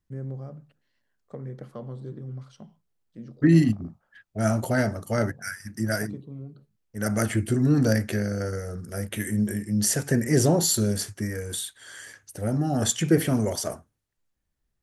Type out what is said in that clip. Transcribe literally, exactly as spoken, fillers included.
mémorables, comme les performances de Léon Marchand, qui du coup Oui, a, ouais, incroyable, incroyable. a Il a, battu tout le monde. il a battu tout le monde avec, euh, avec une, une certaine aisance. C'était euh, c'était vraiment stupéfiant de voir ça.